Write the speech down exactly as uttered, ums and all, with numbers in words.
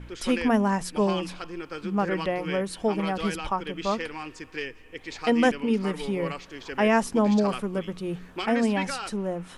Take my last gold, muttered Danglars, holding out his pocketbook, and let me live here. I ask no more for liberty. I only ask to live.